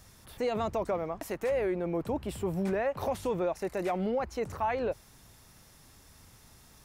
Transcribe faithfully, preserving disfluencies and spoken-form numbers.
C'était il y a vingt ans quand même, hein. C'était une moto qui se voulait crossover, c'est-à-dire moitié trail,